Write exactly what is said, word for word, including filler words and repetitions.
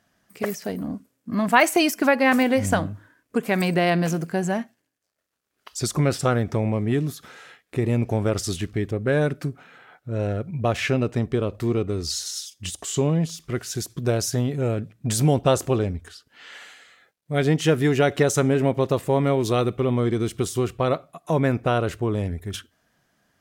Que é isso aí, não, não vai ser isso que vai ganhar a minha eleição. Uhum. Porque a minha ideia é a mesma do Cazé. Vocês começaram, então, o Mamilos, querendo conversas de peito aberto, uh, baixando a temperatura das discussões para que vocês pudessem uh, desmontar as polêmicas. A gente já viu já que essa mesma plataforma é usada pela maioria das pessoas para aumentar as polêmicas.